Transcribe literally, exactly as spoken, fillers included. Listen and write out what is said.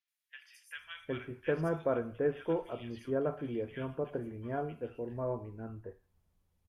El sistema de parentesco admitía la filiación patrilineal de forma dominante.